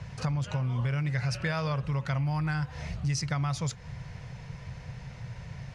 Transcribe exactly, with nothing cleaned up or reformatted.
Estamos con Verónica Jaspeado, Arturo Carmona, Jessica Mazos.